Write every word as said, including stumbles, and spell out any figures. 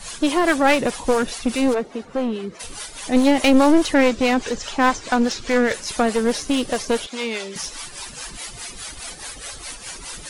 He had a right, of course, to do as he pleased, and yet a momentary damp is cast on the spirits by the receipt of such news.